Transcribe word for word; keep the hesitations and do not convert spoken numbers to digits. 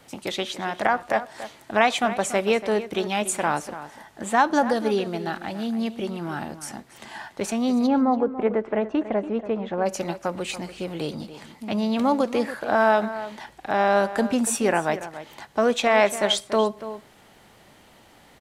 кишечного тракта, врач вам посоветует принять сразу. Заблаговременно они не принимаются. То есть они не могут предотвратить развитие нежелательных побочных явлений. Они не могут их э, э, компенсировать. Получается, что